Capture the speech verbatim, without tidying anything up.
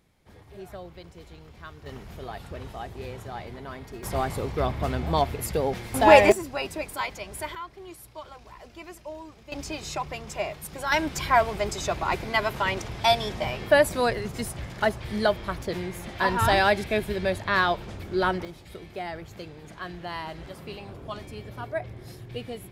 He sold vintage in Camden for like twenty-five years, like in the nineties, so I sort of grew up on a market stall. So wait, this is way too exciting. So how can you spot, like, give us all vintage shopping tips? Because I'm a terrible vintage shopper. I could never find anything. First of all, it's just, I love patterns, and uh-huh. so I just go for the most outlandish, sort of garish things, and then just feeling the quality of the fabric, because